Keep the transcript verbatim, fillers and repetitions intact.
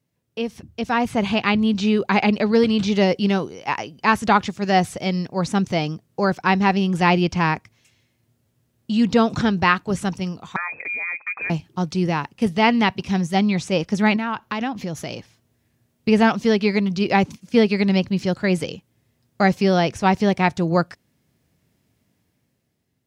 if if I said, hey, I need you, I, I really need you to, you know, ask the doctor for this and or something, or if I'm having an anxiety attack, you don't come back with something hard. Okay, I'll do that. Because then that becomes, then you're safe. Because right now I don't feel safe. Because I don't feel like you're going to do, I feel like you're going to make me feel crazy. Or I feel like, so I feel like I have to work.